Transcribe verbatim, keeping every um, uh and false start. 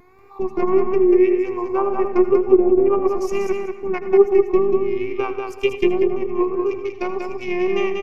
Justamente hemos dado la calma por hoy, vamos a hacer un acústico y las quien quiera lo invitamos a que viene.